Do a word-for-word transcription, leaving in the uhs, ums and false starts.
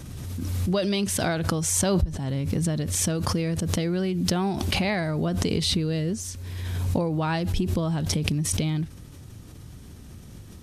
what makes the article so pathetic is that it's so clear that they really don't care what the issue is or why people have taken a stand.